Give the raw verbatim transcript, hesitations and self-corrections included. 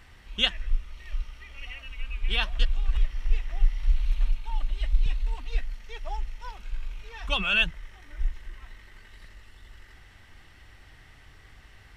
Ja. Ja, ja. Kom Ellen.